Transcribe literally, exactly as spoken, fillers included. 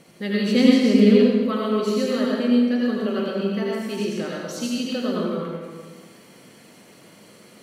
Negligència lleu quan l'omissió no atempta contra la dignitat física o psíquica de l'honor.